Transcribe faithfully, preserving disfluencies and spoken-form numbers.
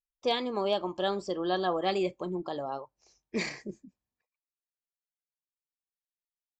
Este año me voy a comprar un celular laboral y después nunca lo hago.